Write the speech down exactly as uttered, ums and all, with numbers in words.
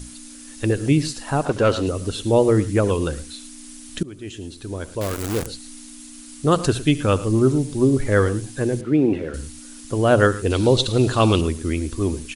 and at least half a dozen of the smaller yellowlegs, two additions to my Florida list. Not to speak of a little blue heron and a green heron, the latter in a most uncommonly green plumage.